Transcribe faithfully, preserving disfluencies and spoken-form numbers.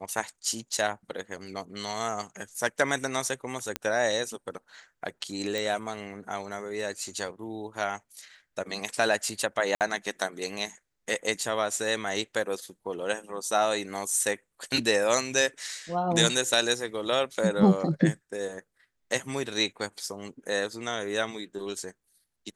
famosas chichas, por ejemplo. No, no, exactamente no sé cómo se trae eso, pero aquí le llaman a una bebida chicha bruja. También está la chicha payana, que también es, es hecha a base de maíz, pero su color es rosado y no sé de dónde, de Wow. dónde sale ese color, pero este es muy rico, es, son- es una bebida muy dulce.